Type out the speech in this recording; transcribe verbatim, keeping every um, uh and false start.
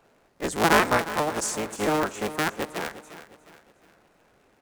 is what I might call the C T O or chief architect.